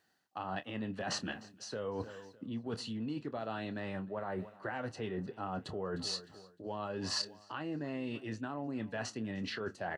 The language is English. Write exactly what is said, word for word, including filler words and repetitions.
uh, and investment. So you, what's unique about I M A and what I gravitated uh, towards was I M A is not only investing in InsurTech,